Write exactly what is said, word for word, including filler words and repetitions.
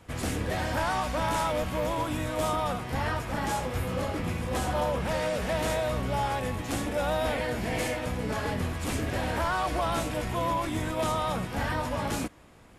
How powerful you are. How powerful you are. Oh, hail, hail, Lion of Judah. Hail, hail, Lion of Judah. How wonderful you are. How wonderful.